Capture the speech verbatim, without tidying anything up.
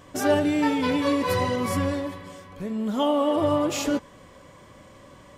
زلی تازه پنهان شد